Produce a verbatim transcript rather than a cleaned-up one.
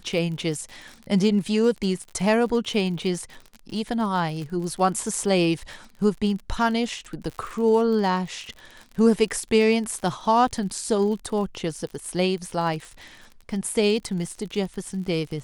changes, and in view of these terrible changes, even I, who was once a slave, who have been punished with the cruel lash, who have experienced the heart and soul tortures of a slave's life, can say to Mister Jefferson Davis,